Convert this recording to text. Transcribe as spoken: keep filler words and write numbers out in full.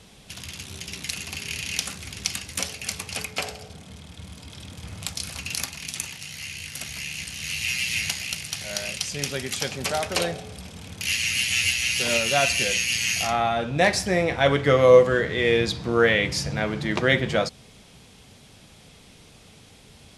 Seems like it's shifting properly. So that's good. Uh, next thing I would go over is brakes, and I would do brake adjustment.